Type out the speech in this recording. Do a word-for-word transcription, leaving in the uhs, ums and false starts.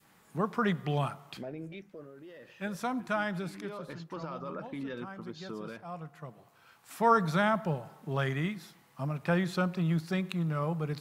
We're pretty blunt. Ma l'inghippo non riesce. And sometimes this gets us in trouble. Most of the times it gets us out of trouble. For example, ladies, I'm going to tell you something you think you know, but it's